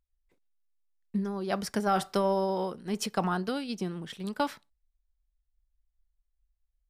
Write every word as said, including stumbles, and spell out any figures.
Ну, я бы сказала, что найти команду единомышленников.